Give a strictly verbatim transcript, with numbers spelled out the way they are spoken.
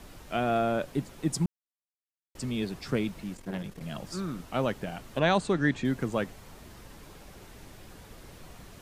uh, it's it's more to me as a trade piece than anything else. Mm, I like that, and I also agree too, because like